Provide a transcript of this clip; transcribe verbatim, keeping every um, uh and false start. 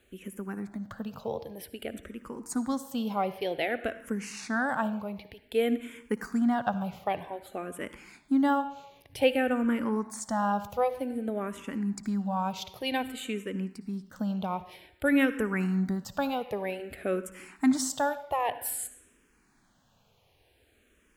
because the weather's been pretty cold and this weekend's pretty cold. So we'll see how I feel there, but for sure I'm going to begin the clean out of my front hall closet. You know, take out all my old stuff, throw things in the wash that need to be washed, clean off the shoes that need to be cleaned off, bring out the rain boots, bring out the raincoats, and just start that